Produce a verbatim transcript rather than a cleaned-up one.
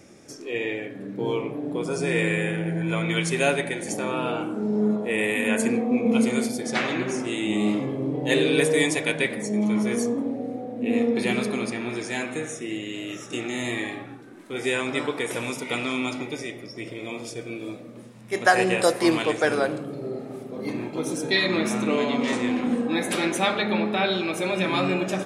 Eh, por cosas de la universidad, de que él estaba eh, haciendo, haciendo sus exámenes, y él estudia en Zacatecas, entonces eh, pues ya nos conocíamos desde antes y tiene pues ya un tiempo que estamos tocando más juntos y pues dijimos vamos a hacer un... ¿Qué tanto tiempo, perdón? Pues es que nuestro, nuestro ensamble como tal nos hemos llamado de muchas